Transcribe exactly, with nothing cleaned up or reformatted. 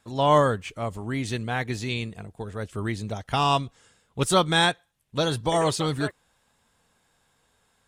Large of Reason Magazine, and of course writes for Reason dot com. What's up, Matt? Let us borrow some of your